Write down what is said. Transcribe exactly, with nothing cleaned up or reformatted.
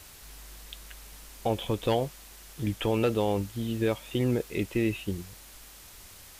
Entre-temps, il tourna dans divers films et téléfilms.